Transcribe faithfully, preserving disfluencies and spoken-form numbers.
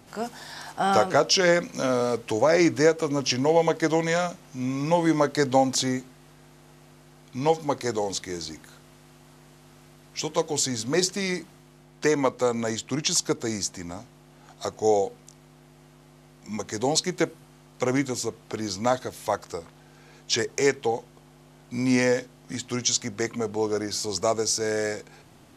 Така че това е идеята, значи нова Македония, нови македонци, нов македонски език. Защото ако се измести темата на историческата истина, ако македонските правителства признаха факта, че ето, ние исторически бехме българи, създаде се